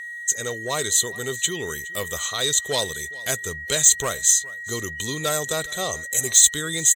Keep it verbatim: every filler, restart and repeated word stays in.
and a wide assortment of jewelry of the highest quality at the best price. Go to Blue Nile dot com and experience